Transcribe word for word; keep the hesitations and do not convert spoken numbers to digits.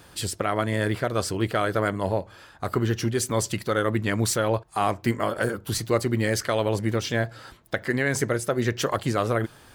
Čiže správanie Richarda Sulíka, ale tam je mnoho akoby, že čudesností, ktoré robiť nemusel a tým, a tú situáciu by neeskaloval zbytočne. Tak neviem si predstaviť, že čo, aký zázrak.